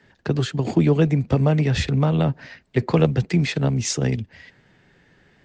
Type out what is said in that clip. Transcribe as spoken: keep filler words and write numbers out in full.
הקדוש ברוך הוא יורד עם פמליה של מעלה לכל הבתים של עם ישראל.